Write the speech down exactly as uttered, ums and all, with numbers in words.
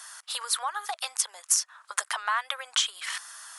He was one of the intimates of the Commander-in-Chief.